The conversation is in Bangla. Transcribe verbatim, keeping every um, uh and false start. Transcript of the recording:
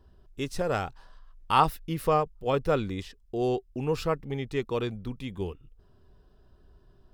এছাড়া আফঈফা পঁয়তাল্লিশ ও ঊনষাট মিনিটে করেন দুটি গোল